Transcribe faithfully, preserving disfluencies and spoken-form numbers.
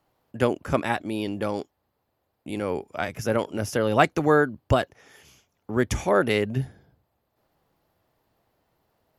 don't come at me and don't, you know, because I, I don't necessarily like the word, but retarded